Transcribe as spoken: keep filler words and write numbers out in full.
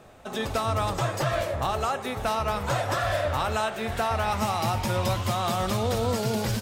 जी तारा आला जी तारा आला जी तारा हाथ वकाणू।